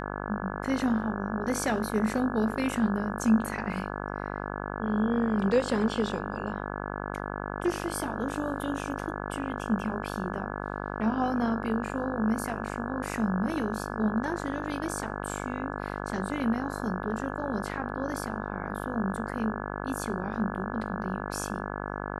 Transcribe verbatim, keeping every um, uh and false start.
嗯，非常好玩，我的小学生活非常的精彩。嗯，你都想起什么了？就是小的时候就是特就是挺调皮的，然后呢，比如说我们小时候什么游戏，我们当时就是一个小区，小区里面有很多就是跟我差不多的小孩，所以我们就可以一起玩很多不同的游戏。